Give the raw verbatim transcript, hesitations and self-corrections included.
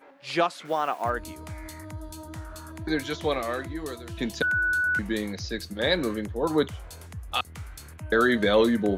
just want to argue. Either just want to argue or they're content being a sixth man moving forward, which is very valuable